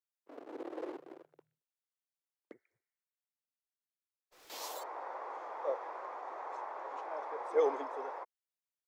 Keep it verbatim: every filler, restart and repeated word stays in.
Filming for the